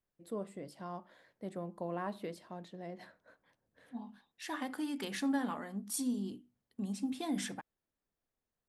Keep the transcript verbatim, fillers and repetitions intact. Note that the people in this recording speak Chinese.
做雪橇那种狗拉雪橇之类的。哦，是还可以给圣诞老人寄明信片是吧？